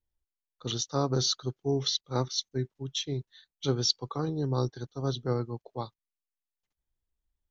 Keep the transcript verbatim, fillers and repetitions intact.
Korzystała bez skrupułów z praw swej płci, żeby spokojnie maltretować Białego Kła.